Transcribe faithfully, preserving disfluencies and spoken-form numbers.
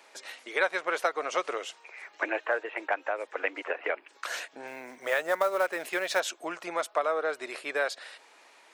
Y gracias por estar con nosotros. Buenas tardes, encantado por la invitación. Me han llamado la atención esas últimas palabras dirigidas